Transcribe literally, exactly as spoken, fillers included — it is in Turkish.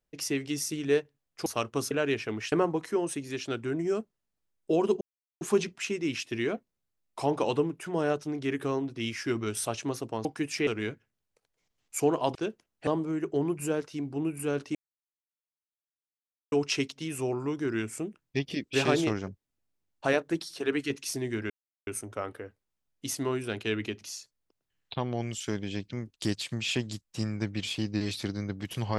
sevgilisiyle çok sarpasılar yaşamış. Hemen bakıyor on sekiz yaşına dönüyor. Orada ufacık bir şey değiştiriyor. Kanka adamın tüm hayatının geri kalanında değişiyor böyle saçma sapan. Çok kötü şey arıyor. Sonra adı hemen böyle onu düzelteyim, bunu düzelteyim. O çektiği zorluğu görüyorsun. Peki bir Ve şey hani soracağım. hayattaki kelebek etkisini görüyorsun kanka. İsmi o yüzden kelebek etkisi. Tam onu söyleyecektim. Geçmişe gittiğinde bir şeyi değiştirdiğinde bütün